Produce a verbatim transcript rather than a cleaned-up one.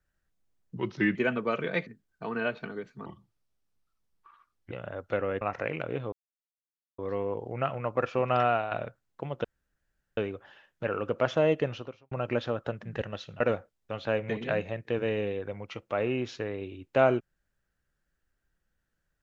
Vos seguís tirando para arriba. Es que a una edad ya no crece más. Ya, pero es la regla, viejo. Pero una, una persona, ¿cómo te digo? Mira, lo que pasa es que nosotros somos una clase bastante internacional, ¿verdad? Entonces hay mucha, hay Sí. gente de, de muchos países y tal.